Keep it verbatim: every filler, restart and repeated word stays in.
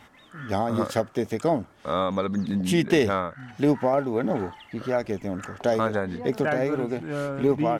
जहाँ ये छपते थे कौन, मतलब चीते, हाँ। लियोपार्ड हुआ ना वो, कि क्या कहते हैं उनको, टाइगर, एक तो टाइगर हो गया, लियोपार्ड।